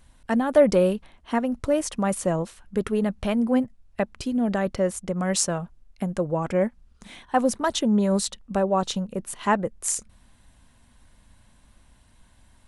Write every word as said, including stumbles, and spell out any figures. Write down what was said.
Another day, having placed myself between a penguin Aptenodytes demersa and the water, I was much amused by watching its habits.